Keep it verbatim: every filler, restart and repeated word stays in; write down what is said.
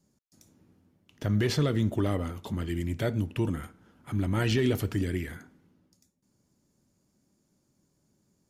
També se la vinculava, com a divinitat nocturna, amb la màgia i la fetilleria.